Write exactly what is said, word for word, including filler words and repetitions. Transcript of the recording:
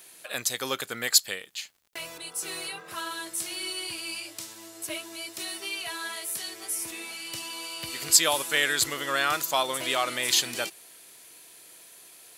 and take a look at the mix page. Take me to your party. Take me through the ice in the street. You can see all the faders moving around following the automation that